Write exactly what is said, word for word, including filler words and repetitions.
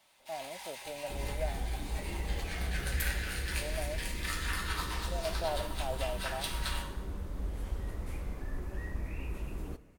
อ่านหนังสือพิมพ์วันนี้หรือยังรู้ไหมเรื่องน้ำปลาเป็นข่าวใหญ่ไปแล้ว